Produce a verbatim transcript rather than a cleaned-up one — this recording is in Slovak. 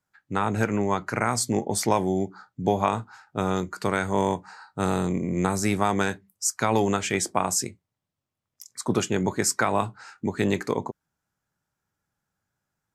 nádhernú a krásnu oslavu Boha, ktorého nazývame skalou našej spásy. Skutočne Boh je skala, Boh je niekto okolo